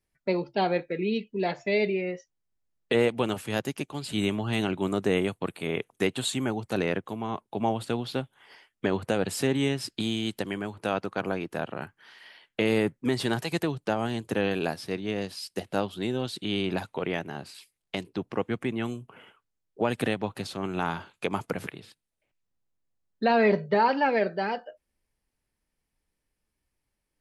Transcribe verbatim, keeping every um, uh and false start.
¿Te gusta ver películas, series? Eh, bueno, fíjate que coincidimos en algunos de ellos porque de hecho sí me gusta leer como, como a vos te gusta. Me gusta ver series y también me gustaba tocar la guitarra. Eh, mencionaste que te gustaban entre las series de Estados Unidos y las coreanas. En tu propia opinión, ¿cuál crees vos que son las que más preferís? La verdad, la verdad,